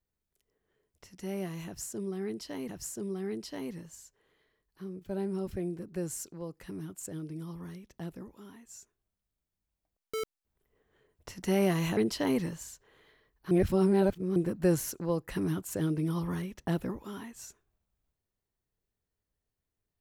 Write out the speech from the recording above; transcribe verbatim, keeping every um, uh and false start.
Today I have some laryngitis, have some laryngitis, um, but I'm hoping that this will come out sounding all right otherwise. Today I have laryngitis. Um, if I'm out of mind, that this will come out sounding all right otherwise.